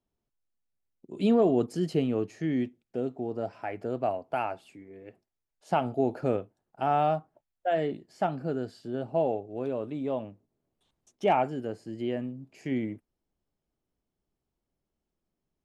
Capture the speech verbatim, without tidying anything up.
因为我之前有去德国的海德堡大学上过课啊，在上课的时候，我有利用假日的时间去